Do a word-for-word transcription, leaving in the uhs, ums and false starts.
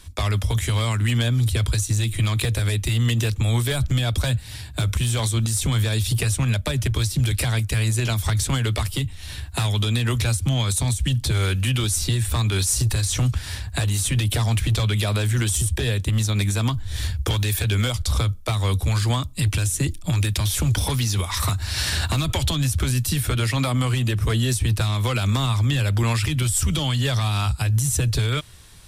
par le procureur lui-même qui a précisé qu'une enquête avait été immédiatement ouverte, mais après euh, plusieurs auditions et vérifications, il n'a pas été possible de caractériser l'infraction et le parquet a ordonné le classement euh, sans suite euh, du dossier. Fin de citation. À l'issue des quarante-huit heures de garde à vue, le suspect a été mis en examen pour des faits de meurtre par euh, conjoint et placé en détention provisoire. Un important dispositif de gendarmerie déployé suite à un vol à main armée à la boulangerie de Soudan hier à, à dix-sept heures.